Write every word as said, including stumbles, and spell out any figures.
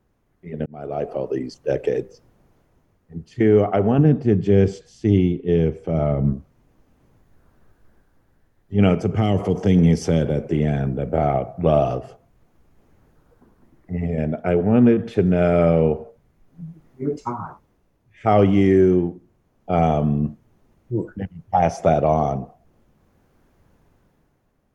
being in my life all these decades. And two, I wanted to just see if, um, you know, it's a powerful thing you said at the end about love. And I wanted to know your time, how you um, maybe pass that on.